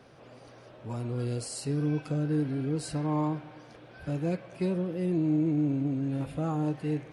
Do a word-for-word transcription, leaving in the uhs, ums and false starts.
ونيسرك لليسرى فذكر إن نفعت